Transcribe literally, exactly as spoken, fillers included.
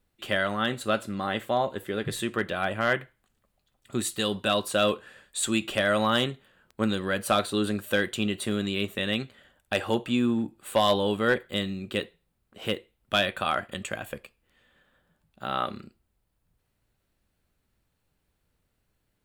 Caroline, so that's my fault. If you're like a super diehard who still belts out Sweet Caroline when the Red Sox are losing thirteen to two in the eighth inning, I hope you fall over and get hit by a car in traffic. Um,